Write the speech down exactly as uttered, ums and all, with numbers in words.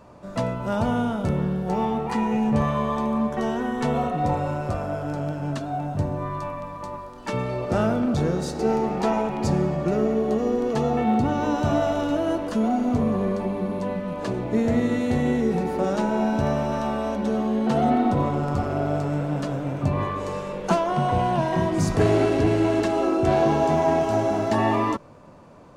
I'm walking on cloud nine. I'm just about to blow my cool if I don't unwind. I'm spinning around.